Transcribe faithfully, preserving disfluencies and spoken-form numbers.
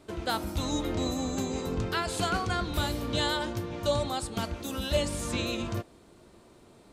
tetap tumbuh. Asal namanya Thomas Matulesi.